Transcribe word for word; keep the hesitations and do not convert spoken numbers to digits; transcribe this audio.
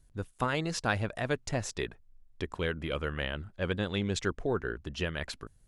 "The finest I have ever tested," declared the other man, evidently Mister Porter, the gem expert.